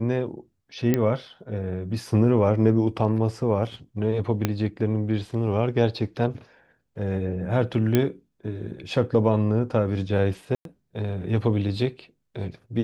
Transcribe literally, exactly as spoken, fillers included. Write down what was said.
ne şeyi var, e, bir sınırı var, ne bir utanması var, ne yapabileceklerinin bir sınırı var. Gerçekten e, her türlü e, şaklabanlığı tabiri caizse e, yapabilecek e, bir